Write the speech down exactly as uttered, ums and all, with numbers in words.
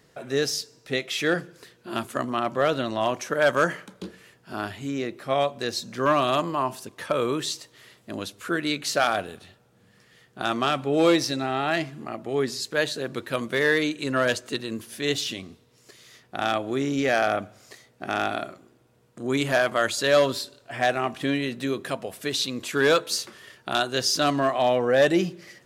This picture uh, from my brother-in-law, Trevor. Uh, he had caught this drum off the coast and was pretty excited. Uh, my boys and I, my boys especially, have become very interested in fishing. Uh, we uh, uh, we have ourselves had an opportunity to do a couple fishing trips uh, this summer already.